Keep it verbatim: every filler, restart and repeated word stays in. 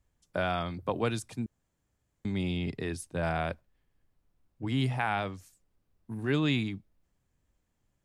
Um, but what is con- me is that we have really